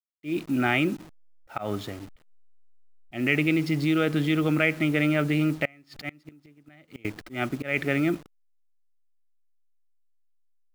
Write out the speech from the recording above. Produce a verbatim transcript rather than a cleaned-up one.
Nine thousand. Hundred के नीचे zero है तो जीरो को हम राइट नहीं करेंगे। अब देखेंगे टेंस, टेंस के नीचे कितना है एट, तो यहाँ पे क्या राइट करेंगे हम